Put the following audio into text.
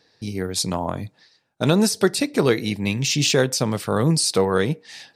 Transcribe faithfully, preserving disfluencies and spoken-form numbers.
years now. And on this particular evening, she shared some of her own story